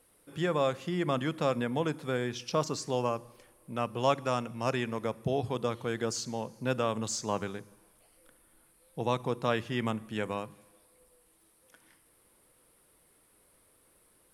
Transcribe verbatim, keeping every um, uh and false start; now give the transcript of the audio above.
Pjeva himn jutarnje molitve iz časoslova na blagdan Marijinoga pohoda kojega smo nedavno slavili. Ovako taj himn pjeva.